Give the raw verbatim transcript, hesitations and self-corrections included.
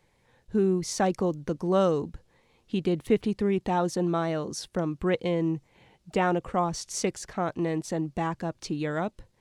who cycled the globe. He did fifty-three thousand miles from Britain down across six continents and back up to Europe.